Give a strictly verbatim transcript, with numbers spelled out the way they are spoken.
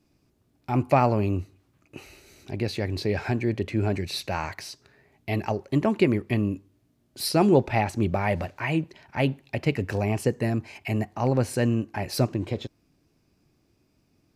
I'm following, I guess I can say one hundred to two hundred stocks. And I'll, and don't get me, and some will pass me by, but I, I, I take a glance at them and all of a sudden I, something catches